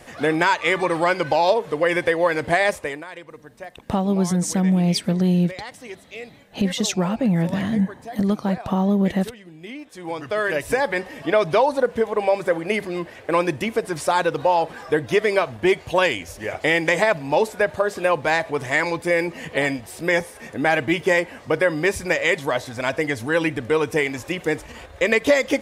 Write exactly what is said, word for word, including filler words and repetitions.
They're not able to run the ball the way that they were in the past. They're not able to protect. Paula was in some ways relieved. He was just robbing her then. It looked like Paula would have. You need to on third and seven. You know, those are the pivotal moments that we need from them. And on the defensive side of the ball, they're giving up big plays. Yeah. And they have most of their personnel back with Hamilton and Smith and Matabike, but they're missing the edge rushers. And I think it's really debilitating this defense. And they can't kick